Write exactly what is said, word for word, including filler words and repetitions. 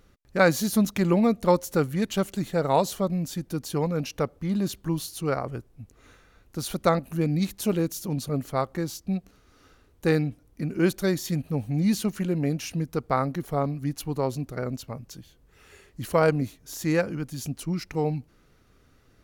Ja, es ist uns gelungen, trotz der wirtschaftlich herausfordernden Situation ein stabiles Plus zu erarbeiten. Das verdanken wir nicht zuletzt unseren Fahrgästen, denn in Österreich sind noch nie so viele Menschen mit der Bahn gefahren wie zweitausenddreiundzwanzig. Ich freue mich sehr über diesen Zustrom.